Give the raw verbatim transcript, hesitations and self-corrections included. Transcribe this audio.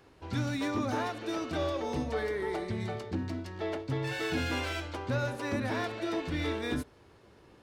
Do you have to go away? Does it have to be this?